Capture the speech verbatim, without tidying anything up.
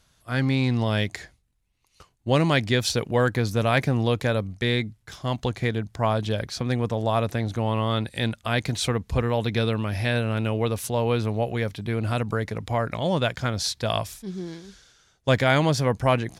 I mean, like, one of my gifts at work is that I can look at a big, complicated project, something with a lot of things going on, and I can sort of put it all together in my head, and I know where the flow is and what we have to do and how to break it apart and all of that kind of stuff. Mm-hmm. Like, I almost have a project